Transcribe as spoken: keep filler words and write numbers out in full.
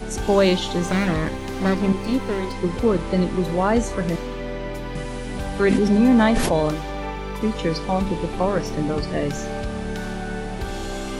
His boyish desire led him deeper into the wood than it was wise for him, for it was near nightfall and creatures haunted the forest in those days.